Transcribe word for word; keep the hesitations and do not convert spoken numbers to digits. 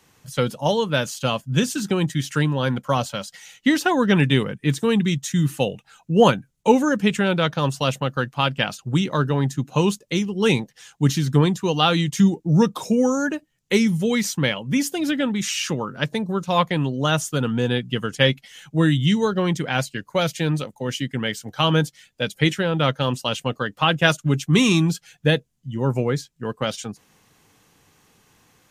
So it's all of that stuff. This is going to streamline the process. Here's how we're going to do it. It's going to be twofold. One, over at patreon.com slash Muckrake Podcast, we are going to post a link which is going to allow you to record a voicemail. These things are going to be short. I think we're talking less than a minute, give or take, where you are going to ask your questions. Of course, you can make some comments. That's patreon.com slash Muckrake Podcast, which means that your voice, your questions,